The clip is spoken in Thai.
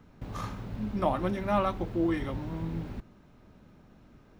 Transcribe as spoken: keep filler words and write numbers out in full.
หนอนมันยังน่ารักกว่ากูอีกอะมึง